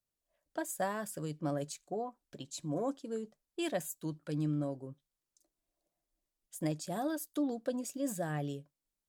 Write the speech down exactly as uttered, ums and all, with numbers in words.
посасывают молочко, причмокивают и растут понемногу. Сначала с тулупа не слезали,